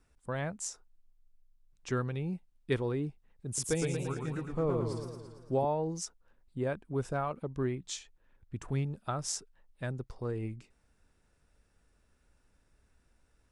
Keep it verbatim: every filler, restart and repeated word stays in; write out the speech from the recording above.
France, Germany, Italy, and Spain were interposed, walls, yet without a breach, between us and the plague.